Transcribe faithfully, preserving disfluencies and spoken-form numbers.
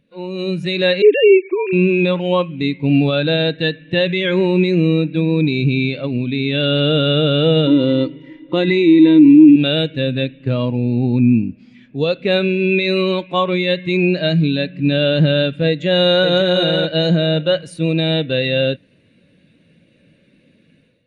أنزل إليكم من ربكم ولا تتبعوا من دونه أولياء قليلا ما تذكرون وكم من قرية أهلكناها فجاءها بأسنا بياتا